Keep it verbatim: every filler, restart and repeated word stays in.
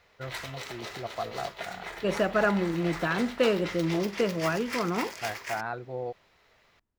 No sé cómo se dice la palabra. Que sea para mutante, que te mutes o algo, ¿no? Acá algo